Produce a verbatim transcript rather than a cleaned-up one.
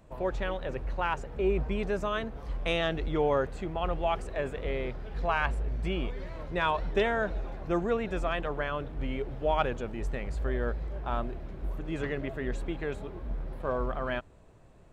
four channel as a Class A B design, and your two monoblocks as a Class D. Now, they're, they're really designed around the wattage of these things. For your, um, for, these are going to be for your speakers for around